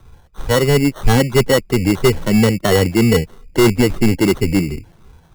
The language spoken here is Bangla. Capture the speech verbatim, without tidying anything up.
সরকারি খাত যেটা একটি বিশেষ সম্মান পাওয়ার জন্য তরবিয়ত শুরু করেছে দিল্লি।